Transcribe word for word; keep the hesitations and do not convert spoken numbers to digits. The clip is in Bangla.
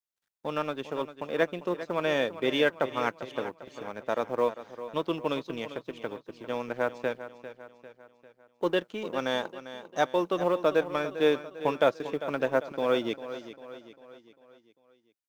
অন্যান্য যে সকল ফোন এরা কিন্তু হচ্ছে মানে ব্যারিয়ারটা ভাঙার চেষ্টা করতেছে। মানে তারা ধরো নতুন কোনো কিছু নিয়ে আসার চেষ্টা করতেছে। যেমন দেখা যাচ্ছে ওদের কি মানে অ্যাপল তো ধরো তাদের মানে যে ফোনটা আছে সেই ফোনে দেখা যাচ্ছে তোমার ওই যে